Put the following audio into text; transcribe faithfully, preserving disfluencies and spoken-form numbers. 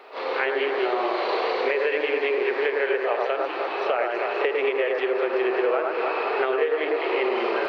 and in uh, measuring using reflectorless option. So I am setting it at zero point zero zero one. Now let me in